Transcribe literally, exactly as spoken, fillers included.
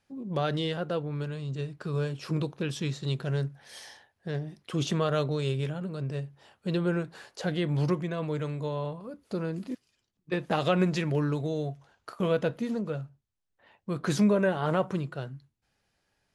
많이 하다 보면은 이제 그거에 중독될 수 있으니까는 예, 조심하라고 얘기를 하는 건데 왜냐면은 자기 무릎이나 뭐 이런 것들은 내 나가는 줄 모르고 그걸 갖다 뛰는 거야. 뭐 그 순간에 안 아프니까.